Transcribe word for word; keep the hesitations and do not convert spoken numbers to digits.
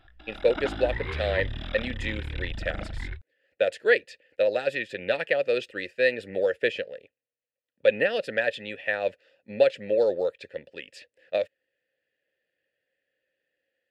focused block of time, and you do three tasks. That's great. That allows you to knock out those three things more efficiently. But now let's imagine you have much more work to complete. Uh,